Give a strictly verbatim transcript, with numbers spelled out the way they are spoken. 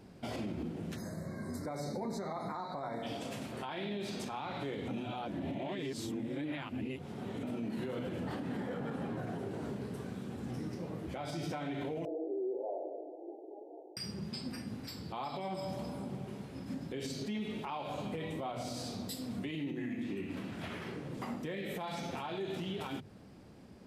Dass unsere Arbeit eines Tages wird. Das ist eine große. Aber es stimmt auch etwas wehmütig, denn fast alle, die an